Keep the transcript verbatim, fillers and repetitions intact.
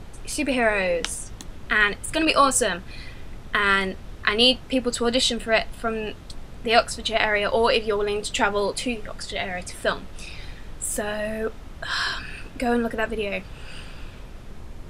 superheroes, and it's going to be awesome, and I need people to audition for it from the Oxfordshire area, or if you're willing to travel to the Oxfordshire area to film. So um, go and look at that video.